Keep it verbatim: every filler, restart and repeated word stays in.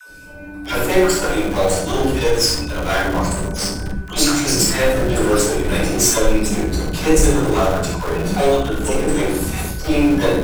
Pythagoras imparts no kids in a bag markets. Researchers at Stanford University in nineteen seventy-two took kids into the laboratory and told them that they could drink fifteen minutes